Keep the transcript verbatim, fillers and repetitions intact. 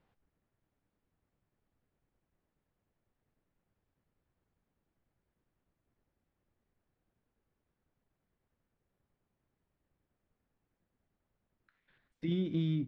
Sí, y